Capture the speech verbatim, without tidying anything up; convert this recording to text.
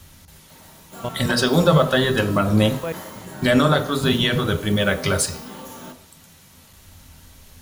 En la Segunda Batalla del Marne ganó la Cruz de Hierro de primera clase.